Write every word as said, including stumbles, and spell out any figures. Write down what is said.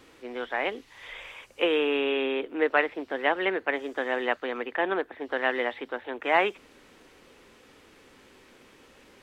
de Israel. Eh, me parece intolerable, me parece intolerable el apoyo americano, me parece intolerable la situación que hay.